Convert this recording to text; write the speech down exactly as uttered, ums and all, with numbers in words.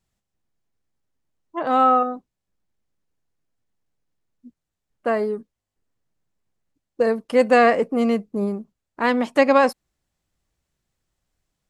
اه. طيب. طيب كده اتنين اتنين. انا محتاجة بقى.